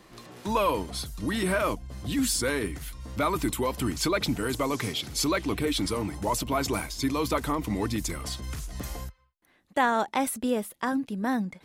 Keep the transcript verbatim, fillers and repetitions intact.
Lowe's, we help, you save. Valid through twelve three. Selection varies by location. Select locations only while supplies last. See Lowe's dot com for more details. 到 S B S On Demand